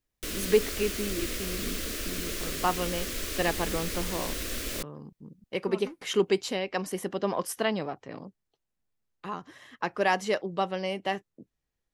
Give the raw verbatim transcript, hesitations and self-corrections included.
zbytky té bavlny, teda pardon, toho, um, jakoby těch šlupiček a musí se potom odstraňovat, jo. A akorát, že u bavlny ta,